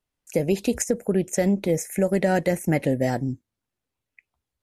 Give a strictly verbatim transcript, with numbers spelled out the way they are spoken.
der wichtigste Produzent des Florida Death Metal werden.